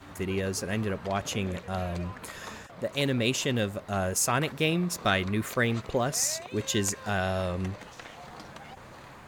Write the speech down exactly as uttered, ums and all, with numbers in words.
videos, and I ended up watching um, the animation of uh, Sonic games by New Frame Plus, which is um,